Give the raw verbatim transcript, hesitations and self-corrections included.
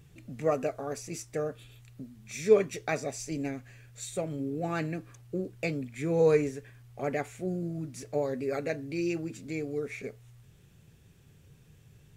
brother or sister, judge as a sinner someone who enjoys other foods or the other day which they worship.